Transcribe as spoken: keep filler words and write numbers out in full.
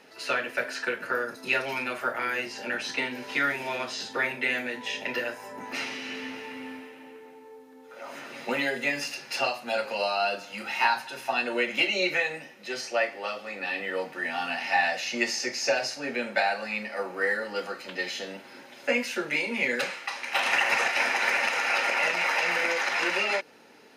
Side effects could occur: yellowing of her eyes and her skin, hearing loss, brain damage, and death. When you're against tough medical odds, you have to find a way to get even, just like lovely nine-year-old Brianna has. She has successfully been battling a rare liver condition. Thanks for being here. And, and your, your little